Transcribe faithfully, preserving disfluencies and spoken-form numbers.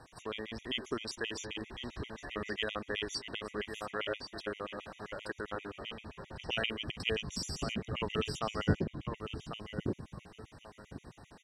over the summer, over the summer.